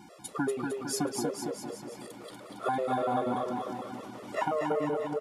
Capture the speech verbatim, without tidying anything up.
It's pretty simple. I, uh,